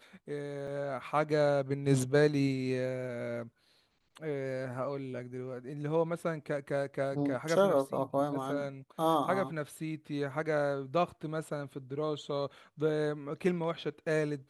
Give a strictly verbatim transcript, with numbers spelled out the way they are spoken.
آه، حاجة بالنسبة لي، آه، آه، هقول لك دلوقتي اللي هو مثلا ك ك ك مم. كحاجة في شغف أو نفسيتي هواية معينة. مثلا. اه حاجة في اه. نفسيتي، حاجة ضغط مثلا في الدراسة، ض- كلمة وحشة اتقالت،